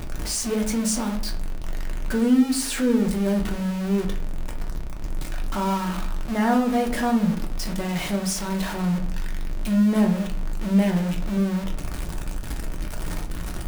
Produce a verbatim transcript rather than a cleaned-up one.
Yet in sight, gleams through the open wood. Ah, now they come to their hillside home, in merry, merry mood.